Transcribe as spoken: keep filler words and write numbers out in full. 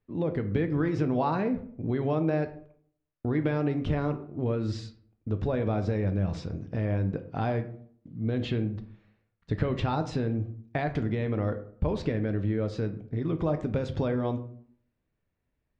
look, a big reason why we won that rebounding count was the play of Isaiah Nelson. And I mentioned to Coach Hodson after the game in our post-game interview, I said he looked like the best player on